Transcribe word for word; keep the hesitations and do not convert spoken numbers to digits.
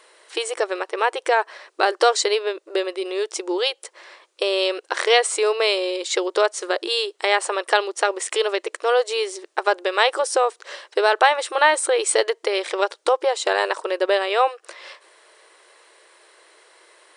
פיזיקה ומתמטיקה, בעל תואר שני במדיניות ציבורית. אחרי הסיום שירותו הצבאי היה סמנכ"ל מוצר בסקרינובי טכנולוגיז, עבד במייקרוסופט, וב-אלפיים ושמונה עשרה ייסד את חברת אוטופיה שעליה אנחנו נדבר היום.